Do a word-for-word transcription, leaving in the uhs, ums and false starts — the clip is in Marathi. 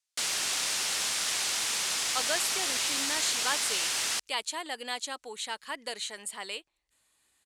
अगस्त्य ऋषींना शिवाचे त्याच्या लग्नाच्या पोशाखात दर्शन झाले.